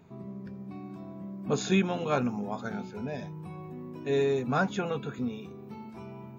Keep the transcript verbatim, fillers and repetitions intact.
まあ、水門があるのもわかりますよね。えー、満潮の時に